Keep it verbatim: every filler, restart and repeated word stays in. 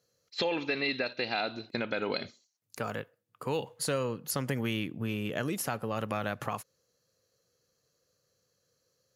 solve the need that they had in a better way. Got it. Cool. So something we we at least talk a lot about at Prof